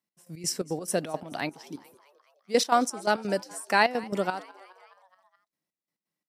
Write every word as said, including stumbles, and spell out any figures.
wie es für Borussia Dortmund eigentlich lief. Wir schauen zusammen mit Sky-Moderator